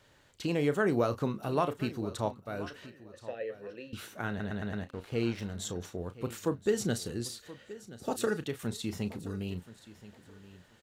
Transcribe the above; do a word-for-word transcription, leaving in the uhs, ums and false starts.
Tina, you're very welcome. A lot of people will talk about a sigh of relief and an occasion and so forth. But for businesses, what sort of a difference do you think it will mean?